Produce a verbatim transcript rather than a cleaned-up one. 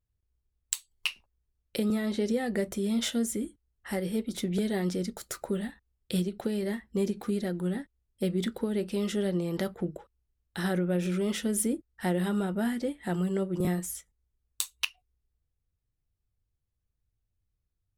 Enyanja eri ahagati y'enshozi hariho ebicu by'erangi erikutukura, erikwera n'erikwiragura ebirikworeka enjura neenda kugwa. Aha rubaju rw'enshozi hariho amabaare hamwe n'obunyaasi.